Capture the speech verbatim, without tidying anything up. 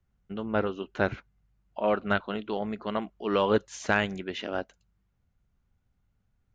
مرا زودتر آرد نکنی دعا می کنم الاغت سنگ بشود.